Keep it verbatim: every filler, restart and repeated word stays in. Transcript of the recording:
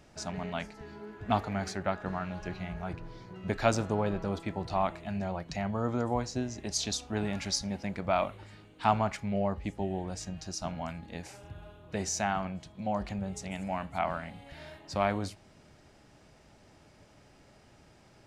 Someone like Malcolm X or Doctor Martin Luther King, like, because of the way that those people talk and their like timbre of their voices, it's just really interesting to think about how much more people will listen to someone if they sound more convincing and more empowering. So I was